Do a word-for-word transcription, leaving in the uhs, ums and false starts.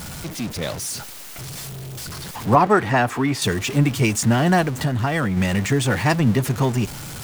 Details. Robert Half research indicates nine out of ten hiring managers are having difficulty